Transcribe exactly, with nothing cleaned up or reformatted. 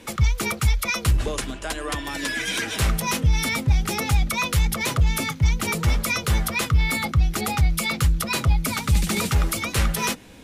Boss man, turn around, man.